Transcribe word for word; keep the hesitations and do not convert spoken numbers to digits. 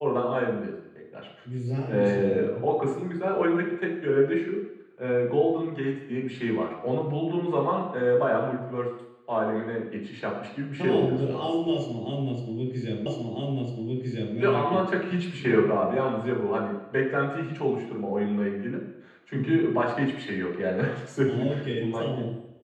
Oradan ayrılıyorsun tekrar. Güzelmiş Eee, abi. o kısım güzel. Oyundaki tek görev de şu: eee, Golden Gate diye bir şey var. Onu bulduğun zaman, eee, bayağı multiverse alemine geçiş yapmış gibi bir şey Tamamdır. oluyorsun aslında. Anlatma, anlatma bakacağım. Anlatma, anlatma bakacağım. Ya, Merak ettim. anlatacak hiçbir şey yok abi. Yalnızca bu. Hani beklentiyi hiç oluşturma oyunla ilgili. Çünkü başka hiçbir şey yok yani. Söyleyeyim. Okay, Bundan ki tamam.